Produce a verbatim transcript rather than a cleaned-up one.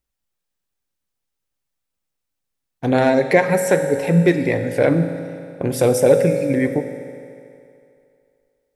انا كده حاسك بتحب ال- يعني فاهم المسلسلات اللي بيكون